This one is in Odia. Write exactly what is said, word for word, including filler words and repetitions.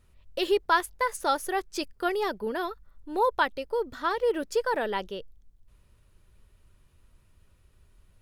ଏହି ପାସ୍ତା ସସ୍‌ର ଚିକ୍କଣିଆ ଗୁଣ ମୋ ପାଟିକୁ ଭାରି ରୁଚିକର ଲାଗେ।